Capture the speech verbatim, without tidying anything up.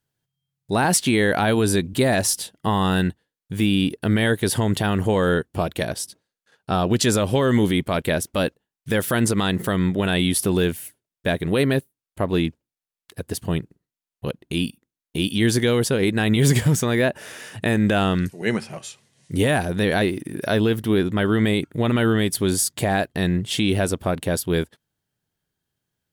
Last year, I was a guest on the America's Hometown Horror podcast, uh, which is a horror movie podcast, but they're friends of mine from when I used to live back in Weymouth, probably at this point, what, eight eight years ago or so, eight, nine years ago, something like that. And um, Weymouth house. Yeah, they, I I lived with my roommate. One of my roommates was Kat, and she has a podcast with